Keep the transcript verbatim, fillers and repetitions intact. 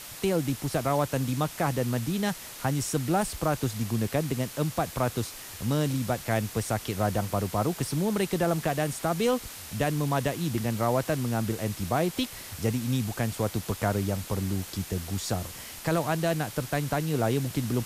Hotel di pusat rawatan di Makkah dan Madinah hanya sebelas peratus digunakan dengan empat peratus melibatkan pesakit radang paru-paru. Kesemua mereka dalam keadaan stabil dan memadai dengan rawatan mengambil antibiotik. Jadi ini bukan suatu perkara yang perlu kita gusar. Kalau anda nak tertanya-tanya lah, ya mungkin belum